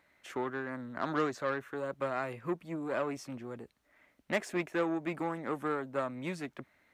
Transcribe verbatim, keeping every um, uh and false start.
shorter, and I'm really sorry for that, but I hope you at least enjoyed it. Next week, though, we'll be going over the music